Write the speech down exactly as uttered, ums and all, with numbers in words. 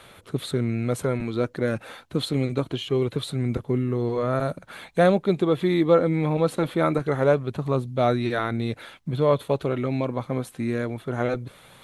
تفصل من مثلا مذاكرة، تفصل من ضغط الشغل، تفصل من ده كله. آه، يعني ممكن تبقى في بر... هو مثلا في عندك رحلات بتخلص بعد يعني، بتقعد فترة اللي هم أربع خمس أيام، وفي رحلات